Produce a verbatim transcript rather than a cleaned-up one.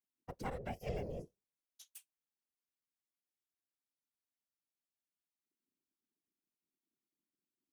tattare da ilimi.